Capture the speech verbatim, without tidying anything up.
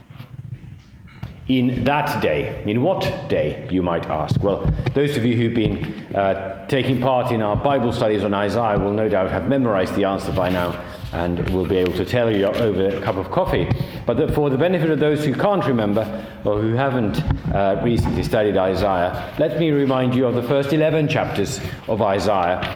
In that day. In what day, you might ask? Well, those of you who've been uh, taking part in our Bible studies on Isaiah will no doubt have memorized the answer by now and will be able to tell you over a cup of coffee. But that for the benefit of those who can't remember or who haven't uh, recently studied Isaiah, let me remind you of the first eleven chapters of Isaiah,